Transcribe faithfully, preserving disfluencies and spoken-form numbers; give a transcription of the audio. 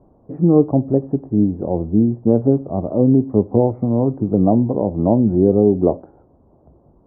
Additional complexities of these methods are only proportional to the number of non-zero blocks.